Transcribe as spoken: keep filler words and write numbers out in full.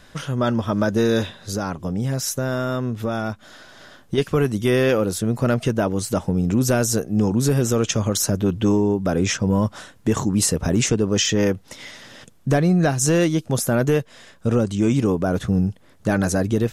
من محمد زرقامی هستم و یک بار دیگه آرزو میکنم که دوازدهمین روز از نوروز هزار و چهارصد و دو برای شما به خوبی سپری شده باشه. در این لحظه یک مستند رادیویی رو براتون در نظر گرفتم